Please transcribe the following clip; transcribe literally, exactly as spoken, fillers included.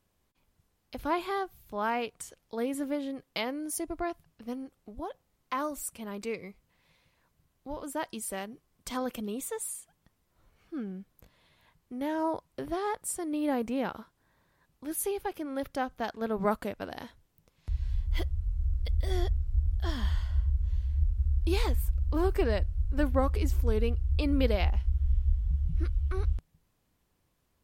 If I have flight, laser vision, and super breath, then what else can I do? What was that you said? Telekinesis? Hmm. Now, that's a neat idea. Let's see if I can lift up that little rock over there. Yes, look at it. The rock is floating in midair.